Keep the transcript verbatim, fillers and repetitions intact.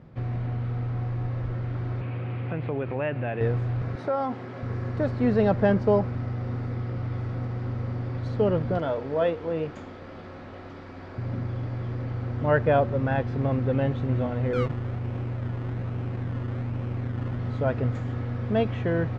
Pencil with lead, that is. So, just using a pencil, sort of gonna lightly mark out the maximum dimensions on here so I can make sure